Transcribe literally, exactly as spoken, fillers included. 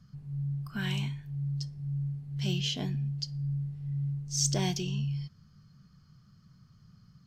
quiet, patient, steady.